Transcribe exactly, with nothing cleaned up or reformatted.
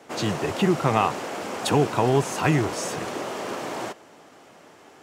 できるかが釣果を左右する。